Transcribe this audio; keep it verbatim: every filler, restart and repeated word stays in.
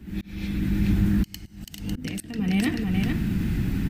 De esta manera, de esta manera.